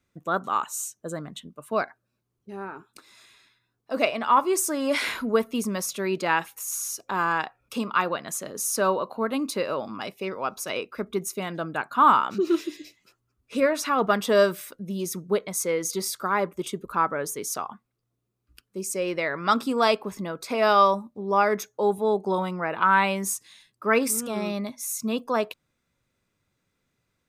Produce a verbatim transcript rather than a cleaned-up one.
blood loss, as I mentioned before. Yeah. Okay, and obviously with these mystery deaths uh, came eyewitnesses. So according to oh, my favorite website, cryptids fandom dot com, here's how a bunch of these witnesses described the chupacabras they saw. They say they're monkey-like with no tail, large oval glowing red eyes, gray skin, mm. snake-like